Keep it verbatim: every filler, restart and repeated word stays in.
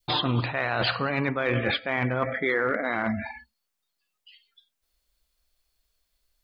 awesome task for anybody to stand up here and